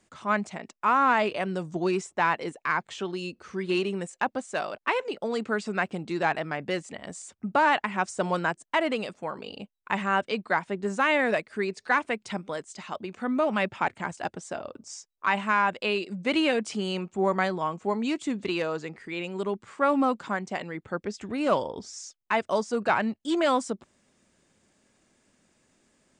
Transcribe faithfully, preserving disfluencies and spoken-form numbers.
content. I am the voice that is actually creating this episode. I am the only person that can do that in my business, but I have someone that's editing it for me. I have a graphic designer that creates graphic templates to help me promote my podcast episodes. I have a video team for my long-form YouTube videos and creating little promo content and repurposed reels. I've also gotten email support